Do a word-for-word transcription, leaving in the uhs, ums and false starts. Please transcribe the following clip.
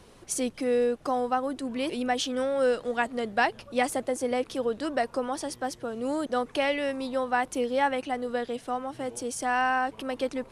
C'est que quand on va redoubler, imaginons euh, on rate notre bac, il y a certains élèves qui redoublent, ben, comment ça se passe pour nous? Dans quel milieu on va atterrir avec la nouvelle réforme en fait? C'est ça qui m'inquiète le plus.